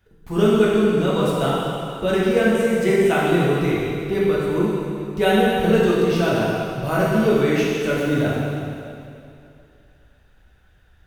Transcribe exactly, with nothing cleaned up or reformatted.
फुरंकटून न बसता परकीयांचे जे चांगले होते ते पचवून त्याने फलज्योतिषाला भारतीय वेष चढविला.